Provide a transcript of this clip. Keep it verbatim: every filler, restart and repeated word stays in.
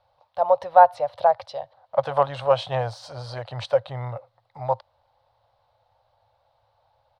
ta motywacja w trakcie. A ty wolisz właśnie z, z jakimś takim mot-